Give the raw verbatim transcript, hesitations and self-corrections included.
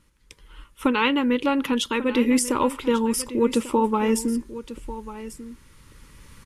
Von allen Ermittlern kann Schreiber die höchste Aufklärungsquote vorweisen.